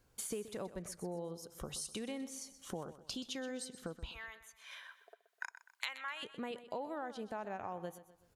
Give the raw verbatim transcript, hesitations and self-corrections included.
safe to open schools for students, for teachers, for parents. And my, my overarching thought about all this